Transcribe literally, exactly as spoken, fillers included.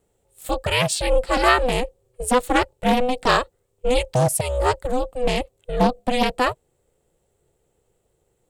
फुकरे श्रृंखला में जफरक प्रेमिका नीतू सिंहक रूप में लोकप्रियता